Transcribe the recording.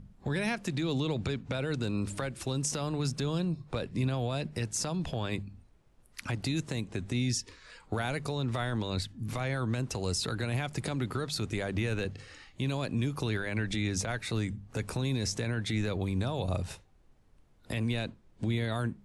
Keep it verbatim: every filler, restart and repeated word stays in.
We're going to have to do a little bit better than Fred Flintstone was doing. But you know what? At some point, I do think that these radical environmentalists, environmentalists are going to have to come to grips with the idea that, you know what, nuclear energy is actually the cleanest energy that we know of. And yet we aren't